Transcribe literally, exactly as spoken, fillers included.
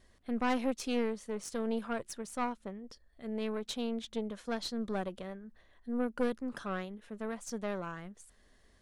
And by her tears their stony hearts were softened, and they were changed into flesh and blood again, and were good and kind for the rest of their lives.